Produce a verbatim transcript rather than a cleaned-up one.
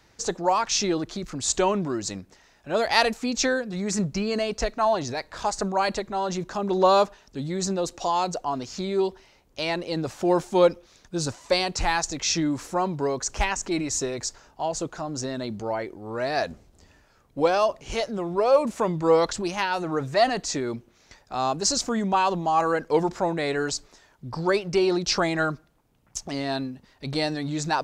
rock shield to keep from stone bruising. Another added feature, they're using D N A technology, that custom ride technology you've come to love. They're using those pods on the heel and in the forefoot. This is a fantastic shoe from Brooks, Cask eighty-six, also comes in a bright red. Well, hitting the road from Brooks, we have the Ravenna two. Uh, this is for you mild to moderate overpronators, great daily trainer. And again, they're using that